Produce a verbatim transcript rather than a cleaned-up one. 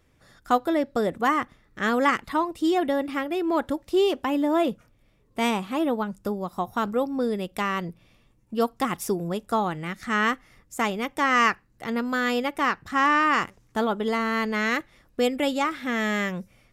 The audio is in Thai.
เขาก็เลยเปิดว่าเอาล่ะท่องเที่ยวเดินทางได้หมดทุกที่ไปเลยแต่ให้ระวังตัวขอความร่วมมือในการยกการ์ดสูงไว้ก่อนนะคะใส่หน้ากากอนามัยหน้ากากผ้าตลอดเวลานะเว้นระยะห่าง